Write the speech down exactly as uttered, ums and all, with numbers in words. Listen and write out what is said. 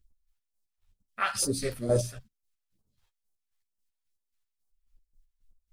Ah, sì, sì, può essere.